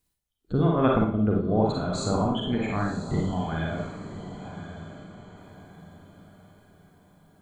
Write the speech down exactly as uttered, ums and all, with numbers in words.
It doesn't look like I'm underwater, so I'm just going to try and dig my way out.